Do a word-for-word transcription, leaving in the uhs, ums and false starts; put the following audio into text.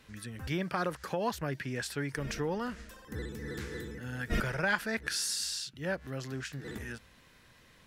I'm using a gamepad, of course, my P S three controller. Uh, graphics, yep, resolution is